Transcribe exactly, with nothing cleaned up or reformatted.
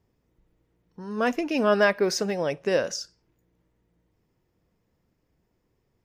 My thinking on that goes something like this.